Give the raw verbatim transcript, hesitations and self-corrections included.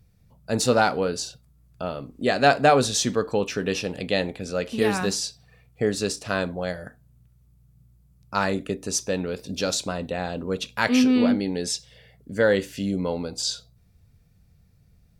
And so that was, um, yeah, that, that was a super cool tradition again, because like here's yeah. this here's this time where I get to spend with just my dad, which actually, mm-hmm. I mean, is very few moments